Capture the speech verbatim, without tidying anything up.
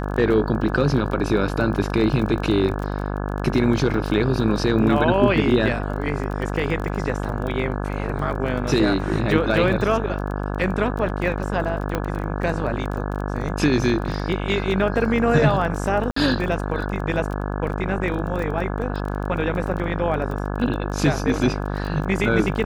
pero complicado sí me ha parecido bastante. Es que hay gente que, que tiene muchos reflejos o no sé, muy buena puntería. Ya, es que hay gente que ya está muy enferma, weón. O sí, sea, yo, yo entro, a, entro a cualquier sala, yo que soy un casualito, ¿sí? Sí, sí. Y, y, y no termino de avanzar de las, corti, de las cortinas de humo de Viper cuando ya me están lloviendo balazos. Sí, o sea, sí, sí. Ni, ni siquiera